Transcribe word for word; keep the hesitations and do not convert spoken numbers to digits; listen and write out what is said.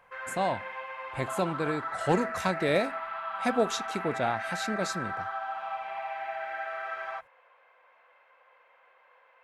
그래서 백성들을 거룩하게 회복시키고자 하신 것입니다.